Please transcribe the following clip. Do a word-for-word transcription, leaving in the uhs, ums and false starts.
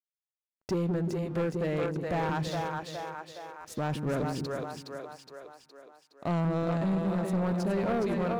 Damon's birthday bash slash roast. Uh, anything else I want to tell you? Oh, you want